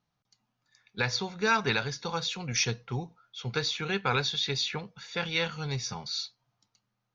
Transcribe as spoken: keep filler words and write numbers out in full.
La sauvegarde et la restauration du château sont assurées par l'association Ferrières Renaissance.